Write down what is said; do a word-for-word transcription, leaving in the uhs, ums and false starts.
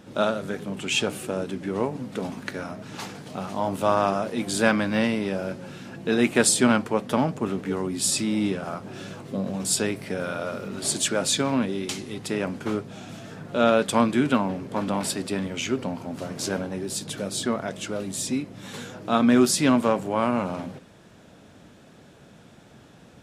Euh, avec notre chef euh, de bureau, donc euh, euh, on va examiner euh, les questions importantes pour le bureau ici. Euh, on, on sait que la situation est, était un peu euh, tendue dans, pendant ces derniers jours, donc on va examiner la situation actuelle ici, euh, mais aussi on va voir euh,